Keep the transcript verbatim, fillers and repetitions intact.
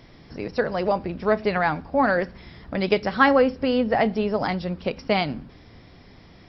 So you certainly won't be drifting around corners. When you get to highway speeds, a diesel engine kicks in.